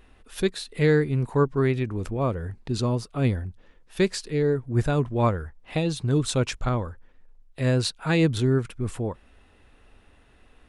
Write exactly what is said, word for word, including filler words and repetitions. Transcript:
Fixed air incorporated with water dissolves iron. Fixed air without water has no such power, as I observed before.